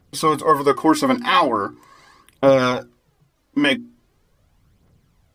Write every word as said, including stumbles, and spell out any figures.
So it's over the course of an hour, uh, make